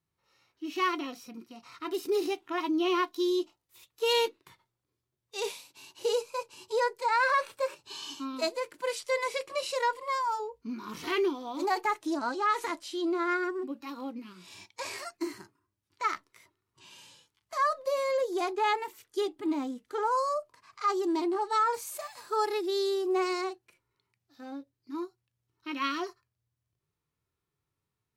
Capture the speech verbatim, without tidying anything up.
Žádal jsem tě, abys mi řekla nějaký vtip. Jo tak, tak, hmm. tak proč to neřekneš rovnou? Mařeno. No tak jo, já začínám. Buď tak hodná. Tak, to byl jeden vtipnej kluk a jmenoval se Hurvínek. Uh, no, a dál?